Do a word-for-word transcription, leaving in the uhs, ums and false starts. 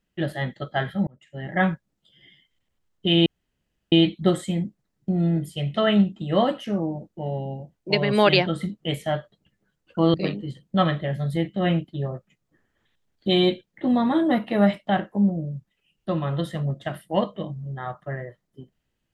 O sea, en total son ocho de RAM. Eh, doscientos, mm, ciento veintiocho o, De o memoria. cien, exacto, o Ok. doscientos, no mentira, son ciento veintiocho. Eh, tu mamá no es que va a estar como tomándose muchas fotos, ni nada por el estilo.